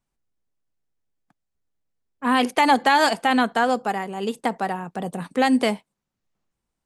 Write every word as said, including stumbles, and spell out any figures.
Ah, ¿él está anotado, está anotado para la lista para, para trasplante?